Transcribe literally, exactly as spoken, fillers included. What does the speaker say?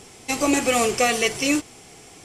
को मैं ब्राउन कर लेती हूँ।